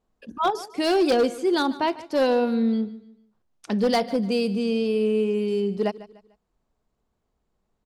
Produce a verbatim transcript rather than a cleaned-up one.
Je pense qu'il y a aussi l'impact euh, de la, des, des, de la